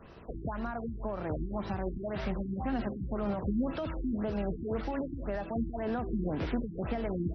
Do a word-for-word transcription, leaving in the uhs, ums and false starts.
Camargo corre. Vamos a retirar esta información hace solo unos minutos de Ministerio Público que da cuenta de lo siguiente. Equipo especial de